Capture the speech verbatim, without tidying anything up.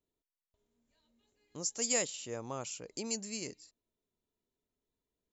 настоящая маша и медведь